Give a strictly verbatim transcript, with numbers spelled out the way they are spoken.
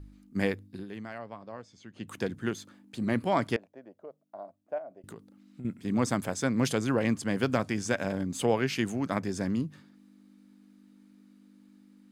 Mais les meilleurs vendeurs, c'est ceux qui écoutaient le plus. Puis même pas en qualité d'écoute, en temps d'écoute. Mm. Puis moi, ça me fascine. Moi, je te dis, Ryan, tu m'invites dans tes, euh, une soirée chez vous, dans tes amis.